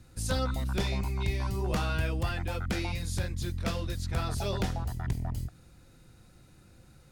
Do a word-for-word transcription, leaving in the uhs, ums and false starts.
something new. I wind up being sent to Colditz Castle.